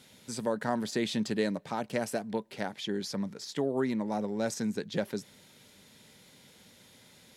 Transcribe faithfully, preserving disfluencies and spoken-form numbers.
of our conversation today on the podcast. That book captures some of the story and a lot of lessons that Jeff has